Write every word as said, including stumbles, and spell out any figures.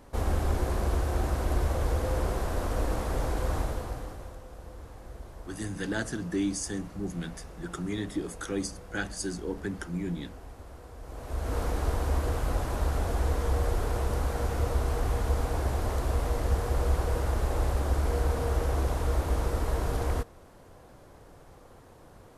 Within the Latter-day Saint movement, the Community of Christ practices open communion.